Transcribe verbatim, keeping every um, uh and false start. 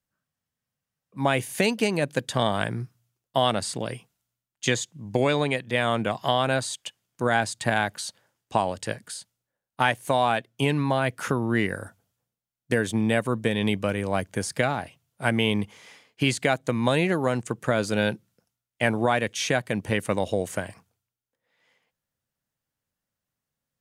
my thinking at the time, honestly, just boiling it down to honest, brass tacks politics, I thought in my career, there's never been anybody like this guy. I mean, he's got the money to run for president and write a check and pay for the whole thing.